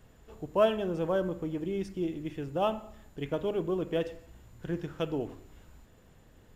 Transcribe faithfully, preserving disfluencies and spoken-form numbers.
Купальня, называемая по-еврейски вифезда, при которой было пять крытых ходов.